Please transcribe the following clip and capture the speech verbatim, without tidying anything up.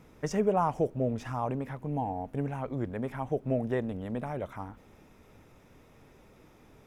ไม่ใช่เวลาหกโมงเช้าได้ไหมคะคุณหมอเป็นเวลาอื่นได้ไหมคะหกโมงเย็นอย่างเงี้ยไม่ได้เหรอคะ